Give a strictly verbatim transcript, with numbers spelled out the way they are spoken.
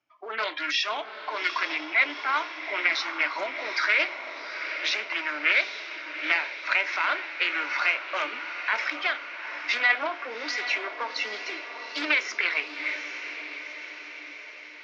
Au nom de gens qu'on ne connaît même pas, qu'on n'a jamais rencontrés, j'ai dénommé la vraie femme et le vrai homme africain. Finalement, pour nous, c'est une opportunité inespérée.